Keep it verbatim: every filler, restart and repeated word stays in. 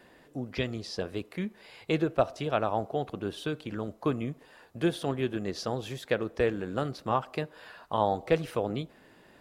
où Janis a vécu et de partir à la rencontre de ceux qui l'ont connu de son lieu de naissance jusqu'à l'hôtel Landmark en Californie,